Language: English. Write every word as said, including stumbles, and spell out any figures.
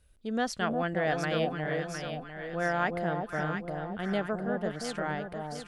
You must not wonder at my ignorance, where I come from. I never heard of a strike.